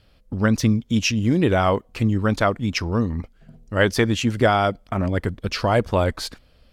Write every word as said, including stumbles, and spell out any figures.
renting each unit out, can you rent out each room, right? Say that you've got, I don't know, like a, a triplex,